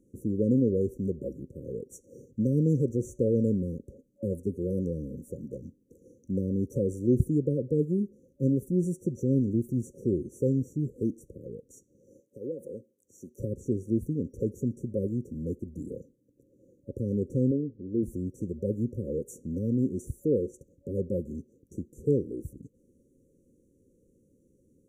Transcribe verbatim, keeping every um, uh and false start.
She running away from the buggy pirates. Nami had just stolen a map of the Grand Line from them. Nami tells Luffy about Buggy and refuses to join Luffy's crew, saying she hates pirates. However, she captures Luffy and takes him to Buggy to make a deal. Upon returning Luffy to the Buggy pirates, Nami is forced by Buggy to kill Luffy.